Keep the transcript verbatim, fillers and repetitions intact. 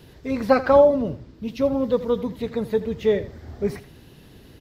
Exact ca omul. Nici omul de producție când se duce